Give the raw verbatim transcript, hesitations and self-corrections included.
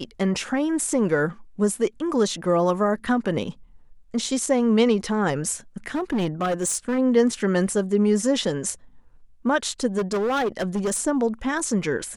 and trained singer was the English girl of our company, and she sang many times, accompanied by the stringed instruments of the musicians, much to the delight of the assembled passengers.